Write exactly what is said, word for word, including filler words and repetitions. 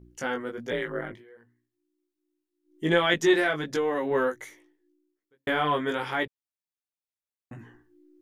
time of the day around here. You know, I did have a door at work, but now I'm in a high